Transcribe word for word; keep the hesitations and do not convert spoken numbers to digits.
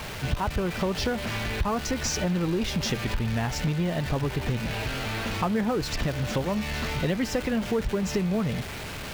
in popular culture, politics, and the relationship between mass media and public opinion. I'm your host, Kevin Fulham, and every second and fourth Wednesday morning,